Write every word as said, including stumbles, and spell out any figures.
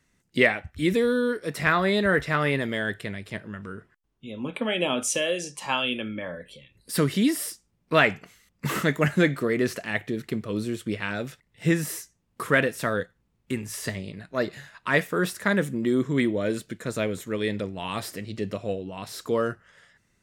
Yeah, either Italian or Italian-American. I can't remember. Yeah, I'm looking right now. It says Italian-American. So he's like, like one of the greatest active composers we have. His credits are insane. Like, I first kind of knew who he was because I was really into Lost, and he did the whole Lost score.